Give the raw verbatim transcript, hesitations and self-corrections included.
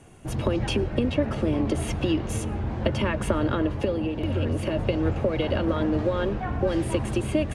Point to inter-clan disputes. Attacks on unaffiliated gangs have been reported along the one one sixty-six